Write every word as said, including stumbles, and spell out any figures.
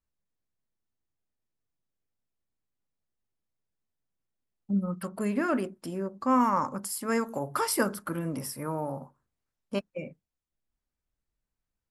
あの、得意料理っていうか、私はよくお菓子を作るんですよ。で、